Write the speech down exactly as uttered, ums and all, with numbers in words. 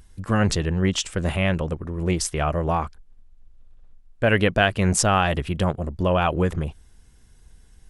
He grunted and reached for the handle that would release the outer lock. "Better get back inside if you don't want to blow out with me."